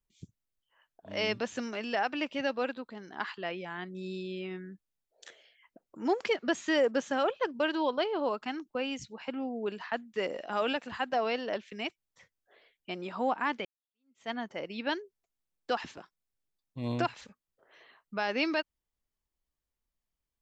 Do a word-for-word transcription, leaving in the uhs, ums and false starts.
آه، مم. بس م- اللي قبل كده برضو كان احلى يعني. ممكن، بس بس هقول لك برضو والله هو كان كويس وحلو لحد، هقول لك لحد اوائل الالفينات. يعني هو قعد عشرين سنة تقريبا، تحفة. مم. تحفة. بعدين